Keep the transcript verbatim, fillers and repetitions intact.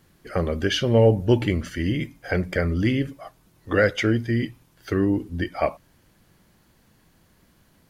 an additional booking fee and can leave a gratuity through the app.